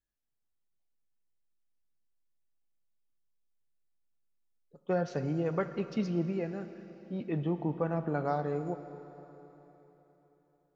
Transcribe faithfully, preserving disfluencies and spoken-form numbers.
तब तो यार सही है, बट एक चीज ये भी है ना कि जो कूपन आप लगा रहे हो वो